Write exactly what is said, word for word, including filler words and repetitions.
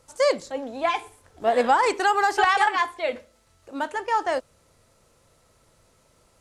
Yes, अरे वाह, इतना बड़ा शब्द। मतलब क्या होता है?